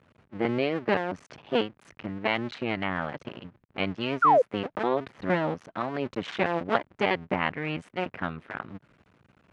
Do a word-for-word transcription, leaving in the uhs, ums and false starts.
The new ghost hates conventionality and uses the old thrills only to show what dead batteries they come from.